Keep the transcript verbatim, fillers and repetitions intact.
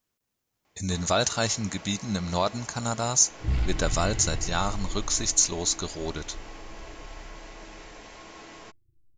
In den waldreichen Gebieten im Norden Kanadas wird der Wald seit Jahren rücksichtslos gerodet.